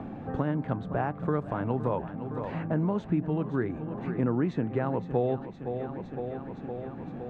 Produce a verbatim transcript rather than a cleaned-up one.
plan comes back for a final vote. And most people agree. In a recent Gallup poll,